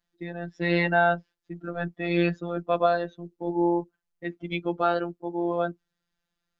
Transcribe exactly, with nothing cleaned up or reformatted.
tiene escenas, simplemente eso, el papá es un poco el típico padre un poco